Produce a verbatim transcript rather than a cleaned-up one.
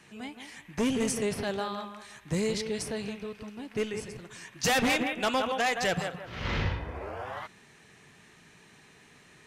मैं दिल से सलाम, देश के शहीदों तुम्हें दिल से सलाम। जय भीम, नमो बुद्धाय, जय भारत।